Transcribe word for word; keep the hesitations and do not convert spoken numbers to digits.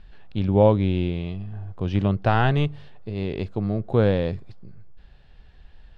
i luoghi così lontani, e, e comunque